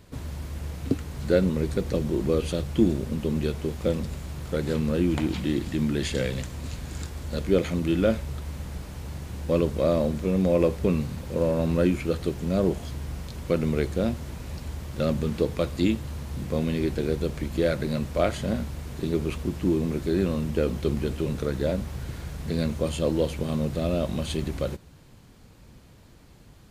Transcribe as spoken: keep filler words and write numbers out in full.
dan mereka telah bersatu untuk menjatuhkan kerajaan Melayu di, di, di Malaysia ini. Tapi alhamdulillah, walaupun, walaupun orang-orang Melayu sudah terpengaruh kepada mereka dalam bentuk parti, umpamanya kita kata P K R dengan P A S, ya, sehingga bersekutu dengan mereka ini untuk menjatuhkan kerajaan, dengan kuasa Allah Subhanahu Wa Taala masih dipakai.